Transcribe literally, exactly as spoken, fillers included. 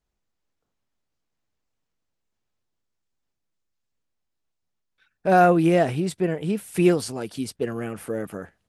Oh yeah, he's been he feels like he's been around forever.